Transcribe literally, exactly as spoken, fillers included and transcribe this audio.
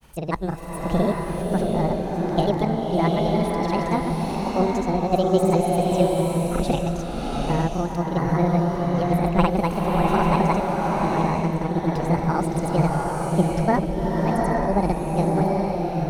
Sie hatten noch, okay, noch äh, Gärten, ja, man kann das wahrscheinlich da und äh, regelmäßig alles Desinfektion anschränkt. Äh, und und ja, alle, die diese kleine Bereiche von meiner Frau auf der einen Seite, und dann natürlich nach Hause, das wäre im Oktober, meistens im Oktober, dann wäre